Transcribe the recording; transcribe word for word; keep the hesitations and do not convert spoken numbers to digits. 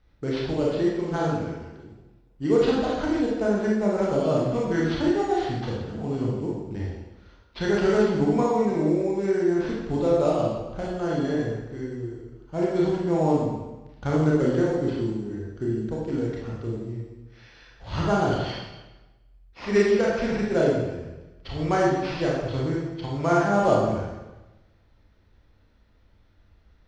멕시코가 제일 사는 거예요. 이거 참 딱하게 됐다는 생각을 하다가 이건 왜 설명할 수 있잖아요. 어느 정도. 네. 제가 제가 지금 녹음하고 있는 오늘 식 보다가 타임라인에 그 하리드 성병원 간호내과 이재학 교수의 글이 떴길래 이렇게 봤더니 화가 나요. 쓰레기 같은 새끼라는데 정말 미치지 않고서는 정말 하나도 안 나요.